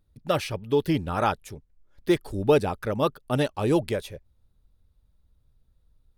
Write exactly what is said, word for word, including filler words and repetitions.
ના શબ્દોથી નારાજ છું. તે ખૂબ જ આક્રમક અને અયોગ્ય છે.